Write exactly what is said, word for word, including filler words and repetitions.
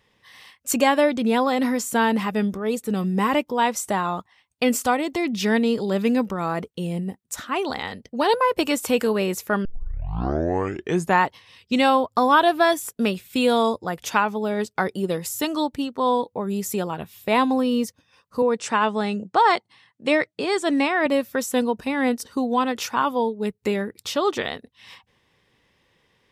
Together, Daniela and her son have embraced a nomadic lifestyle and started their journey living abroad in Thailand. One of my biggest takeaways from is that, you know, a lot of us may feel like travelers are either single people or you see a lot of families who are traveling, but there is a narrative for single parents who want to travel with their children.